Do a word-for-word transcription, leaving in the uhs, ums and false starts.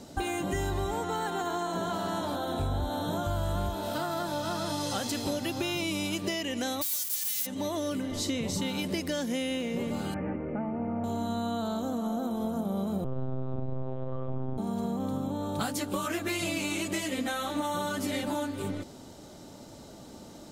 আজ পড়বি ঈদের নাম মন শেষে ঈদগাহে আজ পড়বি ঈদের নামাজ মন